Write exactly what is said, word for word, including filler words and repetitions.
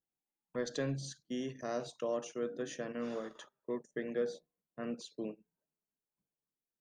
Western ski has torch with the Shannon White, crooked fingers and spoon.